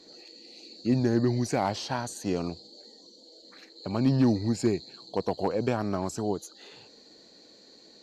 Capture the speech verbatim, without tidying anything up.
Yen na ebe hu say ahya ase no. E ma ne nye hu say kotoko ebe announce what.